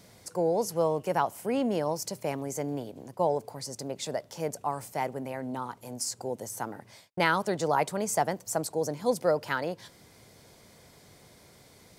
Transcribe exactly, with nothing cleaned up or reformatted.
Schools will give out free meals to families in need. And the goal, of course, is to make sure that kids are fed when they are not in school this summer. Now, through July twenty-seventh, some schools in Hillsborough County